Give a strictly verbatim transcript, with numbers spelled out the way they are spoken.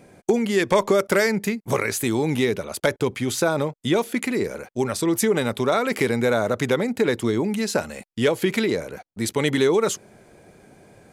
Unghie poco attraenti? Vorresti unghie dall'aspetto più sano? Ioffi Clear, una soluzione naturale che renderà rapidamente le tue unghie sane. Ioffi Clear, disponibile ora su...